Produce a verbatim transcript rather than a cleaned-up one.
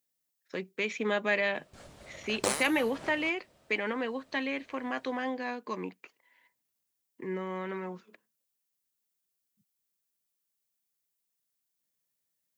Soy pésima para... Sí, o sea, me gusta leer, pero no me gusta leer formato manga cómic. No, no me gusta.